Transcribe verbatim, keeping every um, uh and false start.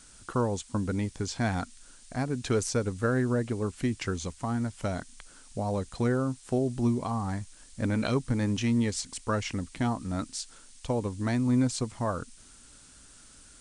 curls from beneath his hat added to a set of very regular features a fine effect, while a clear, full blue eye and an open, ingenuous expression of countenance told of manliness of heart.